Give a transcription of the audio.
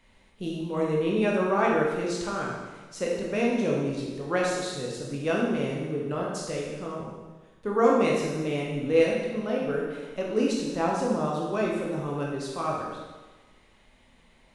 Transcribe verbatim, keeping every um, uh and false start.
He, more than any other writer of his time, set to banjo music the restlessness of the young man who had not stayed home, the romance of the man who lived and labored at least a thousand miles away from the home of his fathers.